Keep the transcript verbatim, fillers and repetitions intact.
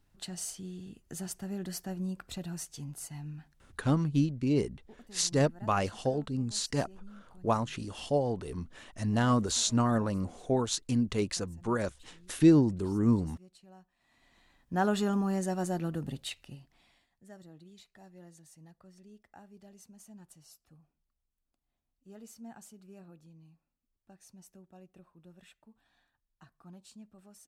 Časí zastavil dostavník před hostinцем. Come he did, step by halting step, while she hauled him, and now the snarling hoarse intakes of breath filled the room. Naložil moje zavazadlo do brčky. Zavřel dvířka, vylezl si na kozlík a vydali jsme se na cestu. Jeli jsme asi dvě hodiny, pak jsme stoupali trochu do vršku a konečně povoz